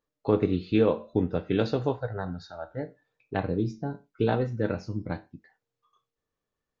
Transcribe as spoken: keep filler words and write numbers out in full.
Codirigió, junto al filósofo Fernando Savater, la revista "Claves de razón práctica".